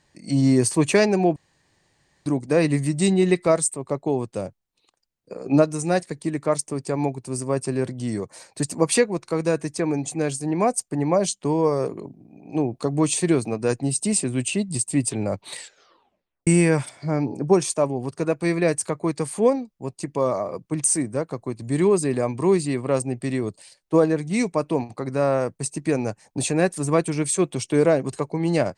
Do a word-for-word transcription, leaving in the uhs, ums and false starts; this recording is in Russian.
И случайным об вдруг, да, или введение лекарства какого-то. Э, надо знать, какие лекарства у тебя могут вызывать аллергию. То есть вообще, вот когда этой темой начинаешь заниматься, понимаешь, что, э, ну, как бы очень серьезно надо отнестись, изучить действительно. И, эм, больше того, вот когда появляется какой-то фон, вот типа, а, пыльцы, да, какой-то березы или амброзии в разный период, то аллергию потом, когда постепенно, начинает вызывать уже все то, что и ранее, вот как у меня.